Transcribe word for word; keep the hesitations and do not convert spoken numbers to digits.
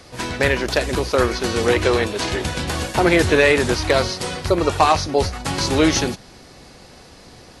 Manager Technical Services at Rayco Industries. I'm here today to discuss some of the possible solutions